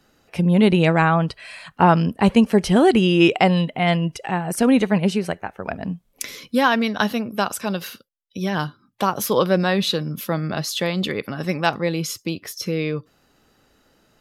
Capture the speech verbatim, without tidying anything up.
community around, um, I think, fertility and, and uh, so many different issues like that for women. Yeah, I mean, I think that's kind of, yeah, that sort of emotion from a stranger even, I think that really speaks to